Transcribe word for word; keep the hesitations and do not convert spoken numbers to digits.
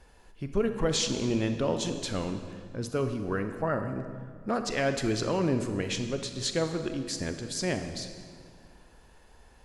He put a question in an indulgent tone, as though he were inquiring, not to add to his own information, but to discover the extent of Sam's.